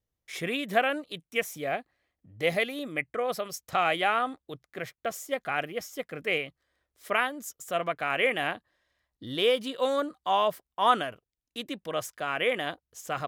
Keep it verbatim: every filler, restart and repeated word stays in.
श्रीधरन् इत्यस्य देहलीमेट्रोसंस्थायाम् उत्कृष्टस्य कार्यस्य कृते फ्रान्स् सर्वकारेण लेजिओन् आफ़् आनर् इति पुरस्कारेण सः